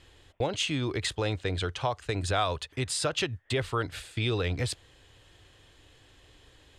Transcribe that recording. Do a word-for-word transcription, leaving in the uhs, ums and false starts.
Once you explain things or talk things out, it's such a different feeling. It's